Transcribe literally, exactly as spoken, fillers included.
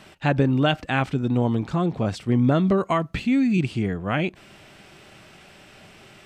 had been left after the Norman conquest. Remember our period here, right?